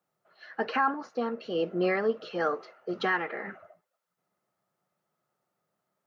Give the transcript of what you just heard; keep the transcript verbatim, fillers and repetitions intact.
A camel stampede nearly killed the janitor.